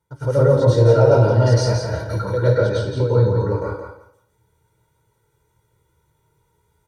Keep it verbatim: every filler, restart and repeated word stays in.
fueron consideradas las más exactas y completas de su tipo en Europa.